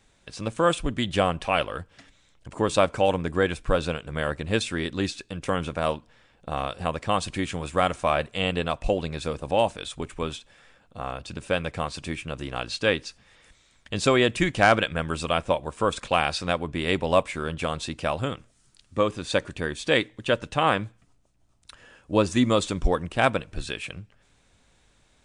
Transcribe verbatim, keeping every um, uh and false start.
And the first would be John Tyler. Of course, I've called him the greatest president in American history, at least in terms of how uh, how the Constitution was ratified and in upholding his oath of office, which was uh, to defend the Constitution of the United States. And so he had two cabinet members that I thought were first class, and that would be Abel Upshur and John C. Calhoun, both as Secretary of State, which at the time was the most important cabinet position.